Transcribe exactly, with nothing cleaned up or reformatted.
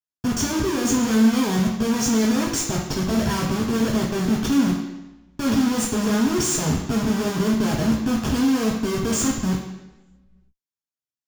Until he was a young man, it was never expected that Albert would ever be king, for he was the younger son of the younger brother of King Leopold the Second.